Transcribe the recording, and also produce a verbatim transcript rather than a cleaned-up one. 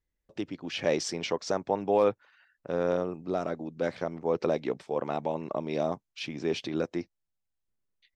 tipikus helyszín sok szempontból. Lara Gut Beckham volt a legjobb formában, ami a sízést illeti.